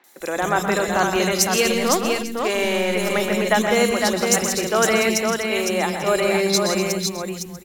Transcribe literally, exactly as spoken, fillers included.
programa, pero también es cierto que de forma intermitente pues, escritores, actores, humoristas.